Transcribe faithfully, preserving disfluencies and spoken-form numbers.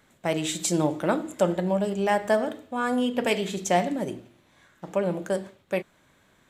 പരീക്ഷിച്ച് നോക്കണം. തൊണ്ടൻ മുളക് ഇല്ലാത്തവർ വാങ്ങിയിട്ട് പരീക്ഷിച്ചാലും മതി. അപ്പോൾ നമുക്ക്